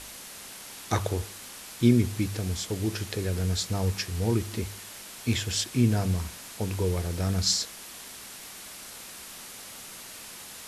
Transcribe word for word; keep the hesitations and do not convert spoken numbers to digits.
Ako i mi pitamo svog učitelja da nas nauči moliti, Isus i nama odgovara danas: